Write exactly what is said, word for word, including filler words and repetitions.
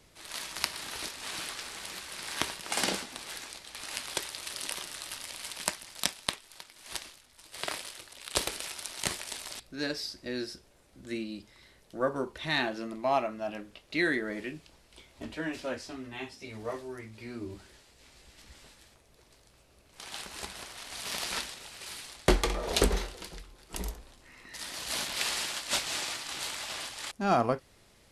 This is the rubber pads on the bottom that have deteriorated and turned into like some nasty rubbery goo. Oh, look.